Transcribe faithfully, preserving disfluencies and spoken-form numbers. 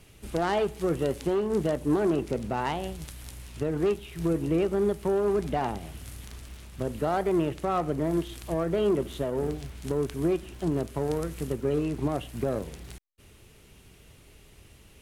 Life was a thing that money could buy. The rich would live and the poor would die. But God in his providence ordained it so, both rich and the poor to the grave must go.